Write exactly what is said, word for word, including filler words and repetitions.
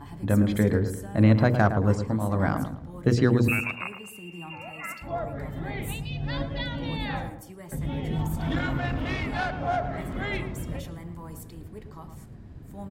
demonstrators, and anti-capitalists from all around. This year was... Special envoy Steve Witkoff